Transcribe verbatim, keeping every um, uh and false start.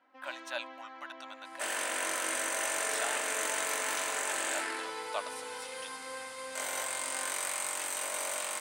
കളിച്ചാൽ ഉൾപ്പെടുത്തുമെന്ന് തടസ്സം സൃഷ്ടിച്ചു.